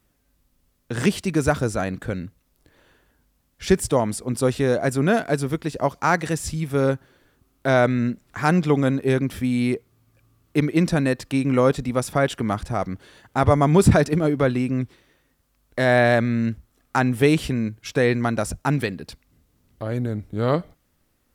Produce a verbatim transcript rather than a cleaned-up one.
richtige Sache sein können. Shitstorms und solche, also ne, also wirklich auch aggressive ähm, Handlungen irgendwie im Internet gegen Leute, die was falsch gemacht haben. Aber man muss halt immer überlegen, ähm, an welchen Stellen man das anwendet. Einen, ja?